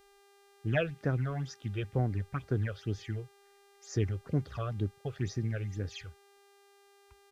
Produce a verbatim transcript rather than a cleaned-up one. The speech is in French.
L'alternance qui dépend des partenaires sociaux, c'est le contrat de professionnalisation.